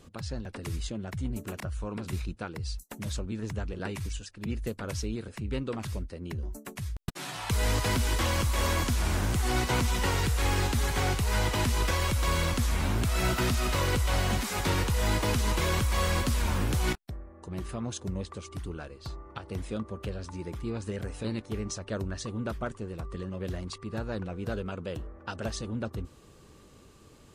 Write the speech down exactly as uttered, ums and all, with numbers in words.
pasa en la televisión latina y plataformas digitales. No olvides darle like y suscribirte para seguir recibiendo más contenido. Comenzamos con nuestros titulares. Atención, porque las directivas de R C N quieren sacar una segunda parte de la telenovela inspirada en la vida de Marvel. Habrá segunda temporada.